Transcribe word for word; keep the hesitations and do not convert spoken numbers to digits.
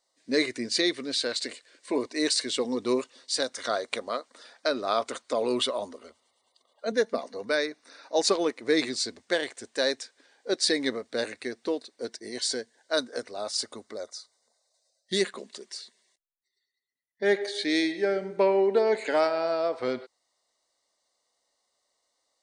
negentien zevenenzestig voor het eerst gezongen door Seth Rijkema en later talloze anderen. En ditmaal door mij, al zal ik wegens de beperkte tijd het zingen beperken tot het eerste en het laatste couplet. Hier komt het. Ik zie een bodem graven.